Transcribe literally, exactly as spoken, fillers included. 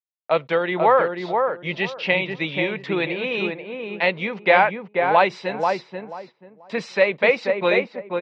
of dirty words. Dirty words. You just change the U to an E, and you've got license to say basically